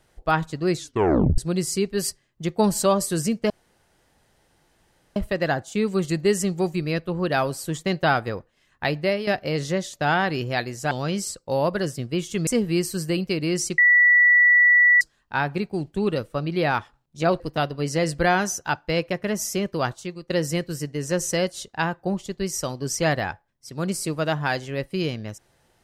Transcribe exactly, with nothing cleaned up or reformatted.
parte dois, os municípios de consórcios interfederativos de desenvolvimento rural sustentável. A ideia é gestar e realizar ações, obras, investimentos e serviços de interesse à agricultura familiar. Já o deputado Moisés Braz, a P E C acrescenta o artigo trezentos e dezessete à Constituição do Ceará. Simone Silva, da Rádio F M.